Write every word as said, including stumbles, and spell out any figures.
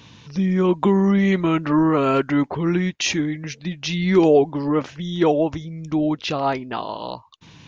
The agreement radically changed the geography of Indochina.